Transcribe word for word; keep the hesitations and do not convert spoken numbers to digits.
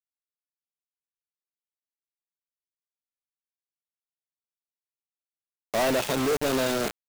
قال حدثنا